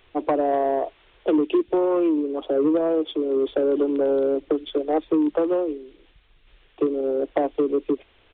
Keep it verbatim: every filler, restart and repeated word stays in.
para el equipo y nos ayuda, sabe dónde posicionarse y todo, y tiene fácil decir.